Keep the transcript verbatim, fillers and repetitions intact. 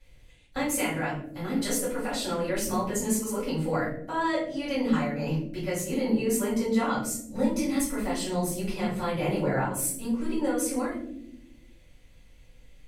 I'm Sandra, and I'm just the professional your small business was looking for. But you didn't hire me because you didn't use LinkedIn Jobs. LinkedIn has professionals you can't find anywhere else, including those who aren't